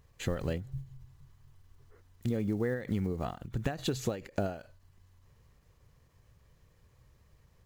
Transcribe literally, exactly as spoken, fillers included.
shortly. You know, you wear it and you move on. But that's just like a